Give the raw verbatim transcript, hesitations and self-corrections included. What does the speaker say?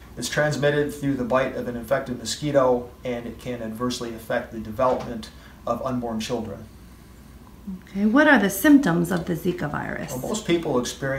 It's transmitted through the bite of an infected mosquito, and it can adversely affect the development of unborn children. Okay, what are the symptoms of the Zika virus? Well, most people experience